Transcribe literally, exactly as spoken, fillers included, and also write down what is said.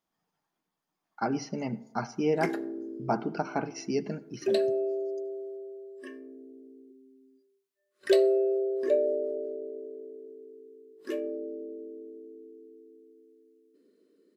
Abizenen hasierak batuta jarri zieten izena.